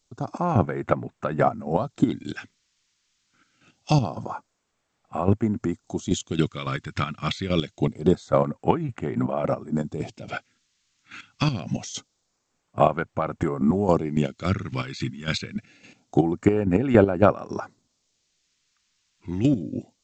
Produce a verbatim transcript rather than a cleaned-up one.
Ota aaveita, mutta janoa kyllä. Aava. Alpin pikkusisko, joka laitetaan asialle, kun edessä on oikein vaarallinen tehtävä. Aamos. Aavepartion nuorin ja karvaisin jäsen. Kulkee neljällä jalalla. Luu.